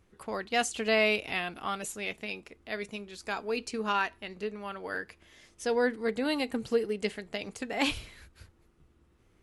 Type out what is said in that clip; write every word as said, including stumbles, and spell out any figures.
record yesterday, and honestly, I think everything just got way too hot and didn't want to work. So we're we're doing a completely different thing today.